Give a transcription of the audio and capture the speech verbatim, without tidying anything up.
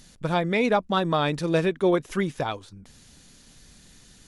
but I made up my mind to let it go at three thousand.